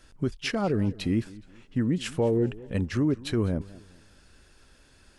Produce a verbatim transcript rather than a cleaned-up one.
With chattering teeth, he reached forward and drew it to him.